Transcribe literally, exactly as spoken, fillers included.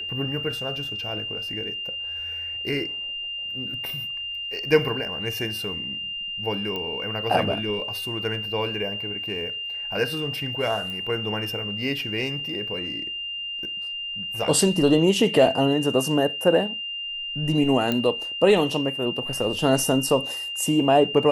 proprio il mio personaggio sociale con la sigaretta. E, ed è un problema, nel senso, voglio, è una cosa eh che beh. voglio assolutamente togliere, anche perché adesso sono cinque anni, poi domani saranno dieci, venti e poi... Zac. Ho sentito di amici che hanno iniziato a smettere diminuendo, però io non ci ho mai creduto a questa cosa, cioè nel senso, sì, ma è- puoi